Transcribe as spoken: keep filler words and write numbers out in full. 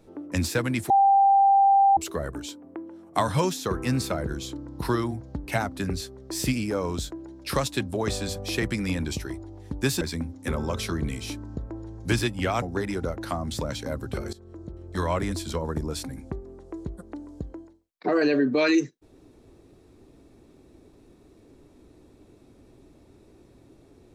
and seventy-four subscribers. Our hosts are insiders, crew, captains, C E Os, trusted voices shaping the industry. This is in a luxury niche. Visit yacht radio dot com slash advertise. Your audience is already listening. All right, everybody.